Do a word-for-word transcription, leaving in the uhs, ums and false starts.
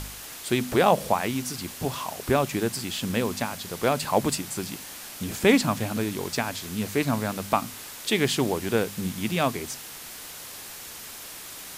所以不要怀疑自己不好，不要觉得自己是没有价值的，不要瞧不起自己，你非常非常的有价值，你也非常非常的棒，这个是我觉得你一定要给